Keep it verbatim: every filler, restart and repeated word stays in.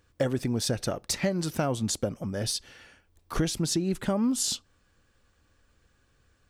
everything was set up. Tens of thousands spent on this. Christmas Eve comes.